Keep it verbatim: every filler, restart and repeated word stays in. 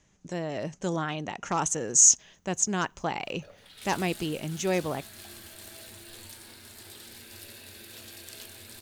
the the line that crosses. That's not play. That might be enjoyable.